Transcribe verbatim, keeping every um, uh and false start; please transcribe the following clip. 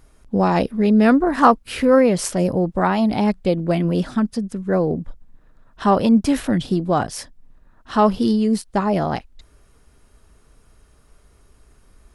Why, remember how curiously O'Brien acted when we hunted the robe, how indifferent he was, how he used dialect.